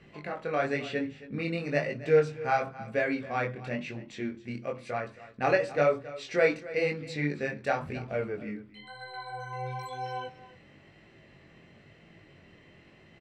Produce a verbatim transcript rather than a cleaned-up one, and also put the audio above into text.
capitalization, meaning that it does have very high potential to the upside. Now let's go straight into the Daffy overview.